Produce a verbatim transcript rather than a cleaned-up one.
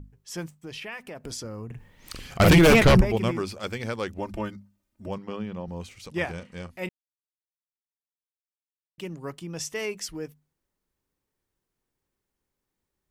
since the Shaq episode. I think it had comparable numbers. These... I think it had like one point one million almost or something yeah. like that. Yeah. And making rookie mistakes with